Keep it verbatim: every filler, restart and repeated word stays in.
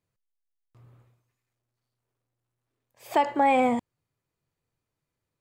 Fuck my ass.